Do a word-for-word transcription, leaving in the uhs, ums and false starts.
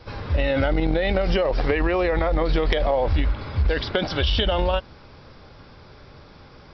And I mean, they ain't no joke. They really are not no joke at all. If you, they're expensive as shit online.